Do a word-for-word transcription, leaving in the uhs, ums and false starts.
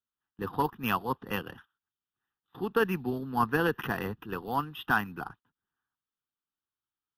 לחוק ניירות ערך. זכות הדיבור מועברת כעת לרון שטיינבלט.